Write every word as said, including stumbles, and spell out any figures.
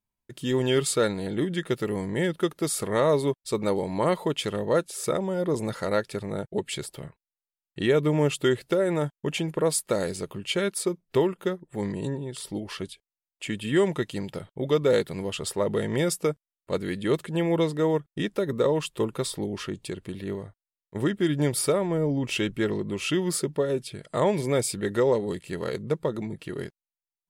Такие универсальные люди, которые умеют как-то сразу, с одного маху, очаровать самое разнохарактерное общество. И я думаю, что их тайна очень проста и заключается только в умении слушать. Чутьем каким-то угадает он ваше слабое место, подведет к нему разговор, и тогда уж только слушает терпеливо. Вы перед ним самые лучшие перлы души высыпаете, а он, зная себе, головой кивает да погмыкивает.